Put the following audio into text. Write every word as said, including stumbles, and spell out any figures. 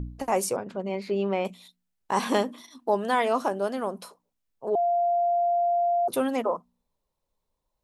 太喜欢春天，是因为，啊，我们那儿有很多那种兔就是那种